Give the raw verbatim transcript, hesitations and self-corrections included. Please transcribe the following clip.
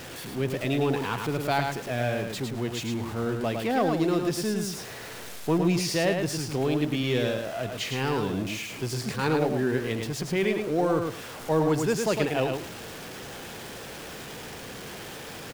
with anyone after the fact uh, to which you heard, like, yeah, well, you know, this is, when we said this is going to be a, a challenge, this is kind of what we were anticipating, or, or was this like an out?